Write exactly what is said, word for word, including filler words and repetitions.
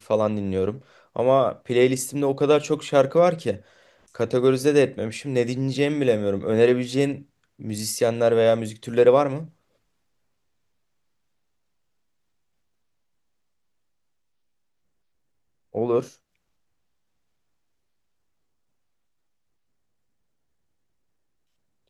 falan dinliyorum. Ama playlistimde o kadar çok şarkı var ki kategorize de etmemişim. Ne dinleyeceğimi bilemiyorum. Önerebileceğin müzisyenler veya müzik türleri var mı? Olur.